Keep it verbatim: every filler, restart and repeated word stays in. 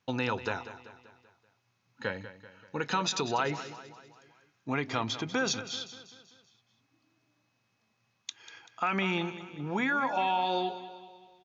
nailed down. Okay? When it comes to life, when it comes to business. I mean, we're all